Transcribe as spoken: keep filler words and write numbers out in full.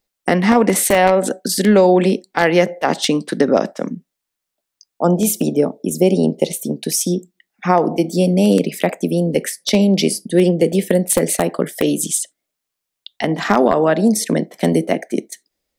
and how the cells slowly are reattaching to the bottom. On this video, it's very interesting to see how the D N A refractive index changes during the different cell cycle phases, and how our instrument can detect it.